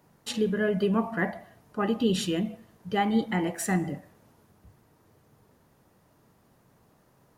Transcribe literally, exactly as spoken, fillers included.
Liberal Democrat politician Danny Alexander.